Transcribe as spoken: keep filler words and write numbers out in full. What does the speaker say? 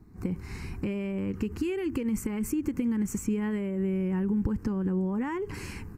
Eh, el que quiere, el que necesite, tenga necesidad de, de algún puesto laboral,